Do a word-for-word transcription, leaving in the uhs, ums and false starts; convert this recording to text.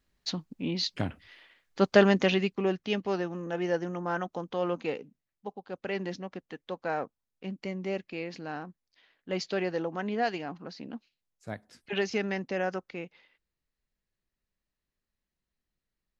Eso, y es Claro. totalmente ridículo el tiempo de una vida de un humano con todo lo que, poco que aprendes, ¿no? Que te toca entender que es la, la historia de la humanidad, digámoslo así, ¿no? Exacto. Recién me he enterado que